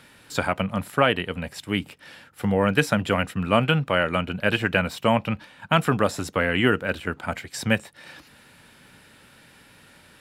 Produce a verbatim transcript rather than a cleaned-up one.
to happen on Friday of next week. For more on this, I'm joined from London by our London editor, Denis Staunton, and from Brussels by our Europe editor, Patrick Smith.